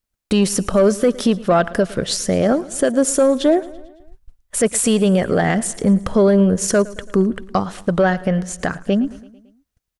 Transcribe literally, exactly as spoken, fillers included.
"Do you suppose they keep vodka for sale?" said the soldier, succeeding at last in pulling the soaked boot off the blackened stocking.